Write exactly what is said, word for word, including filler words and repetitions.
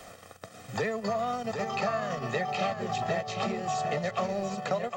They're one of a kind, they're Cabbage Patch Kids in their own color.